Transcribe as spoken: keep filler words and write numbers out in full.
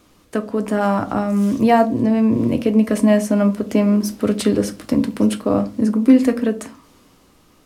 Tako da, um, ja, ne vem, nekaj dni kasneje so nam potem sporočili, da so potem to punčko izgubili takrat.